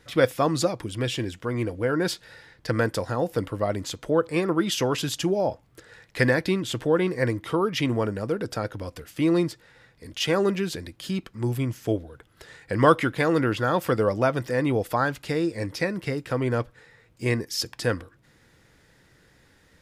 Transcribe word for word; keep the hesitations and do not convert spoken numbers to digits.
to Thumbs Up, whose mission is bringing awareness to mental health and providing support and resources to all, connecting, supporting, and encouraging one another to talk about their feelings and challenges and to keep moving forward. And mark your calendars now for their eleventh annual five K and ten K coming up in September.